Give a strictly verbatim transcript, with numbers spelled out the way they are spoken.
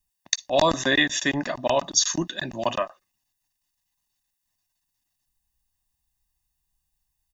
All they think about is food and water.